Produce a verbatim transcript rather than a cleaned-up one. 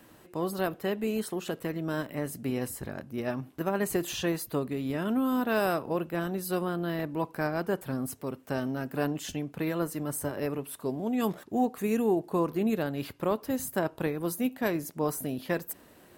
Pozdrav tebi i slušateljima S B S radija. dvadeset šestog januara organizovana je blokada transporta na graničnim prijelazima sa Europskom unijom u okviru koordiniranih protesta prevoznika iz Bosne i Hercegovine